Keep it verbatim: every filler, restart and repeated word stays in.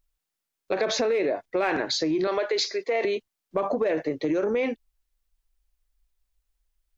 La capçalera, plana, seguint el mateix criteri, va coberta interiorment